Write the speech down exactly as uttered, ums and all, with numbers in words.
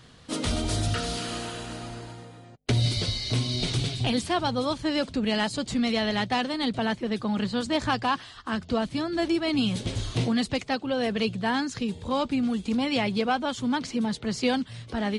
El sábado doce de octubre a las ocho y media de la tarde en el Palacio de Congresos de Jaca, actuación de Divenir. Un espectáculo de breakdance, hip hop y multimedia llevado a su máxima expresión para